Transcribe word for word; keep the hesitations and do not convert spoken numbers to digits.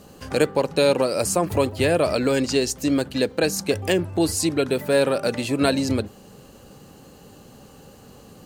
Reporters sans frontières, l'O N G estime qu'il est presque impossible de faire du journalisme